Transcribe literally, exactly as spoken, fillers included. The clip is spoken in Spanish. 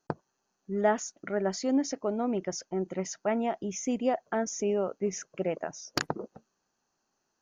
Las relaciones económicas entre España y Siria han sido discretas.